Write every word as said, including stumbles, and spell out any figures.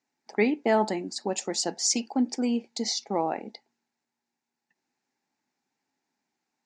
three buildings which were subsequently destroyed.